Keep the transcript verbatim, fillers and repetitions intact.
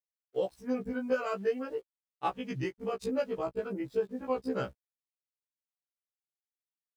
Oxygen cylinder আর নেই মানে? আপনি কি দেখতে পাচ্ছেন না যে বাচ্চাটা নিঃশ্বাস নিতে পারছে না?